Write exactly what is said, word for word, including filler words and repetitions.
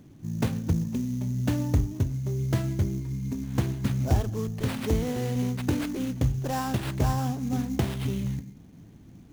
Varbūt tas dzēriens ir stiprs prāts kā man šķiet.